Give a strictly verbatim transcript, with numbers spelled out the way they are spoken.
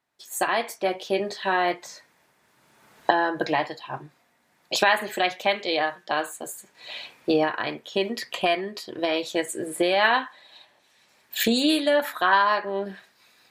seit der Kindheit äh, begleitet haben. Ich weiß nicht, vielleicht kennt ihr ja das, dass ihr ein Kind kennt, welches sehr viele Fragen